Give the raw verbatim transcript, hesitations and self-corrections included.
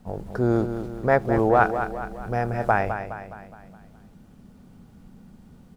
คือแม่กูรู้ว่าแม่ไม่ให้ไป